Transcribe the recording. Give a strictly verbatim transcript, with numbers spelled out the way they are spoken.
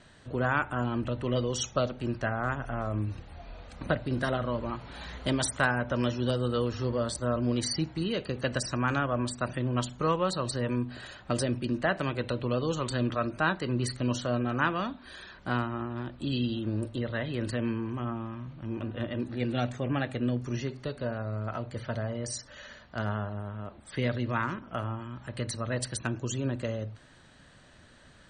Curar amb retoladors per pintar per pintar la roba. Hem estat amb l'ajuda de dos joves del municipi. Aquest cap de setmana vam estar fent unes proves, els hem, els hem pintat amb aquests retoladors, els hem rentat, hem vist que no se n'anava uh, i, i res, i ens hem, uh, hem, hem, li hem donat forma en aquest nou projecte que el que farà és uh, fer arribar uh, aquests barrets que estan cosint aquest